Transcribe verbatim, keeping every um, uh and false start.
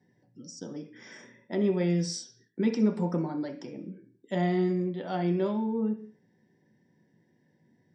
silly. Anyways, making a Pokemon late game. And I know